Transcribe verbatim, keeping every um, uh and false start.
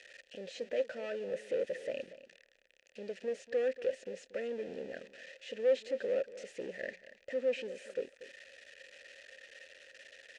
and should they call, you must say the same. And if Miss Dorcas, Miss Brandon, you know, should wish to go up to see her, tell her she's asleep.